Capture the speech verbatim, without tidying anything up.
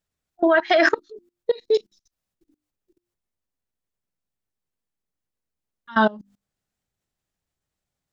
Hua theo. Ờ.